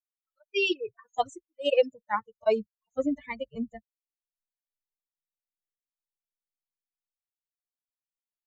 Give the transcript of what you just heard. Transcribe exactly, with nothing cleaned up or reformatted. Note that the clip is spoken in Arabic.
احفظي هتخلصي الكلية امتى بتاعتك؟ طيب هتخلصي امتحاناتك امتى؟